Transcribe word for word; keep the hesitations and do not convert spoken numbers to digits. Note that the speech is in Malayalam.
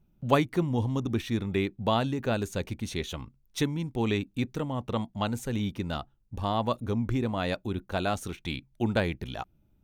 വൈക്കം മുഹമ്മദ് ബഷീറിന്റെ ബാല്യകാലസഖിക്ക് ശേഷം ചെമ്മീൻ പോലെ ഇത്രമാത്രം മനസ്സലിയിക്കുന്ന ഭാവഗംഭീരമായ ഒരു കലാസൃഷ്ടി ഉണ്ടായിട്ടില്ല